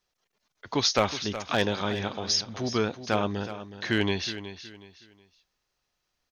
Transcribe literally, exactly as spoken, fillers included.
Gustav legt eine Reihe aus Bube, Dame, König.